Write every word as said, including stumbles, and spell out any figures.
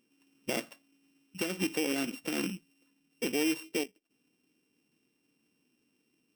But just before lunchtime, a voice spoke.